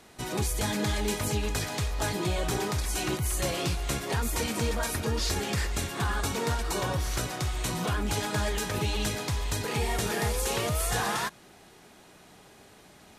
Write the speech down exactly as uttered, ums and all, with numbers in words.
Пусть она летит по небу птицей, там среди воздушных облаков в ангела любви превратится.